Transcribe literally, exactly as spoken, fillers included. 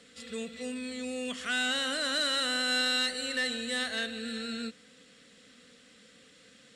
مثلكم يوحى إلي أن